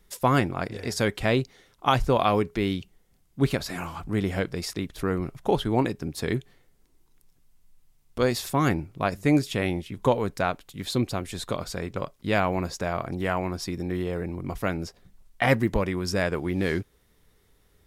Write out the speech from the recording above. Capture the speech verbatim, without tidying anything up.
fine. Like, yeah. it's okay. I thought I would be... We kept saying, oh, I really hope they sleep through. And of course, we wanted them to. But it's fine. Like, things change. You've got to adapt. You've sometimes just got to say, look, yeah, I want to stay out. And yeah, I want to see the new year in with my friends. Everybody was there that we knew.